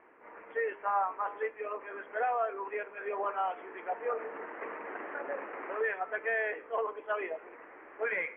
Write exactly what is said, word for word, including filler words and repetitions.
Sí, está más limpio de lo que me esperaba, el Lubrier me dio buenas indicaciones. Muy bien, hasta que todo lo que sabía. Muy bien.